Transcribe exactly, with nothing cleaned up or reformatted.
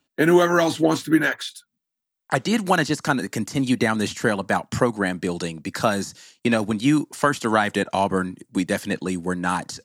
and whoever else wants to be next. I did want to just kind of continue down this trail about program building because, you know, when you first arrived at Auburn, we definitely were not